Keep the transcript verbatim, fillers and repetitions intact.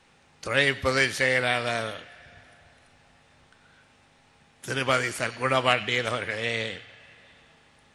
துணை பொதுச் செயலாளர் திருமதி சர்க்குணபாண்டியன் அவர்களே,